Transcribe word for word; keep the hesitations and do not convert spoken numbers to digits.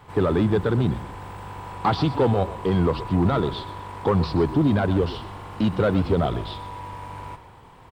que la ley determine, así como en los tribunales consuetudinarios y tradicionales.